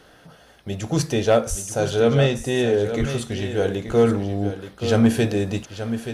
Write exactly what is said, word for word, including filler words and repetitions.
Mais du coup, c'était ja- ça n'a jamais été euh, quelque chose que j'ai vu à l'école ou j'ai jamais fait des, des, jamais fait